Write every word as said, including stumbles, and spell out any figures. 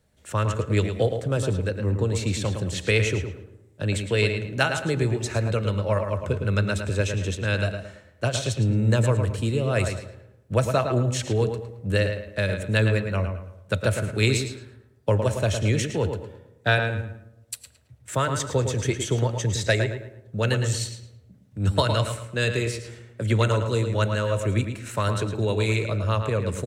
Fans got real optimism that we're going to see something special, and he's playing. That's maybe what's hindering him or, or putting him in this position just now. That that's just never materialised with that old squad that have now went their, their different ways, or with this new squad. Um, fans concentrate so much on style. Winning is not enough nowadays. If you win ugly one nil every week, fans will go away unhappy or they'll